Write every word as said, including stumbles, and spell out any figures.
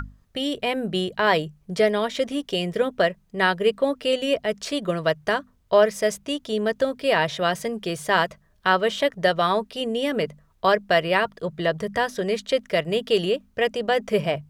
PMBI जनऔषधि केंद्रों पर नागरिकों के लिए अच्छी गुणवत्ता और सस्ती कीमतों के आश्वासन के साथ आवश्यक दवाओं की नियमित और पर्याप्त उपलब्धता सुनिश्चित करने के लिए प्रतिबद्ध है।